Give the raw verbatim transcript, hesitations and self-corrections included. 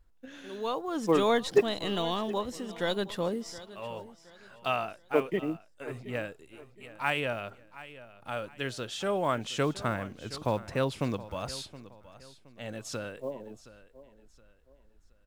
What was For, George Clinton on? What was his drug of choice? Oh, uh, I, uh, yeah, I, uh, I, there's a show on Showtime. It's called Tales from the Bus, and it's a,